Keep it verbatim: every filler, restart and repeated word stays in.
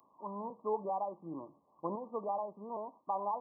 उन्नीस सौ ग्यारह ईस्वी में उन्नीस सौ ग्यारह ईस्वी में बंगाल